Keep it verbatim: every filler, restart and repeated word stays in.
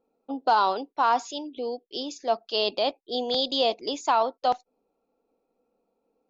The southbound passing loop is located immediately south of the station.